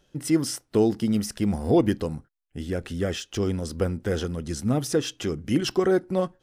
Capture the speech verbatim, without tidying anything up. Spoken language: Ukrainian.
з толкінівським «Гобітом», як я щойно збентежено дізнався, що більш коректно